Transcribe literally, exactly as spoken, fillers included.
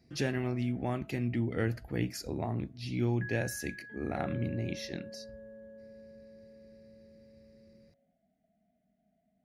Generally, one can do earthquakes along geodesic laminations.